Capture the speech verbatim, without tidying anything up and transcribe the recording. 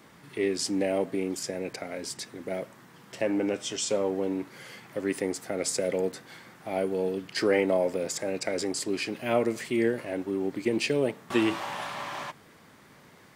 is now being sanitized. In about ten minutes or so, when everything's kind of settled, I will drain all the sanitizing solution out of here and we will begin chilling. The